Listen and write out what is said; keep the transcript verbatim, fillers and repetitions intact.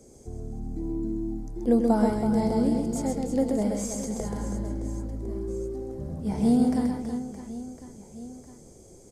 Lupainen lihtsalt lõdvestuda ja hingata